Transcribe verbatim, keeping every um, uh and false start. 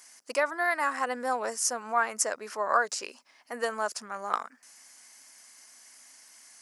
The governor now had a meal with some wine set before Archie, and then left him alone.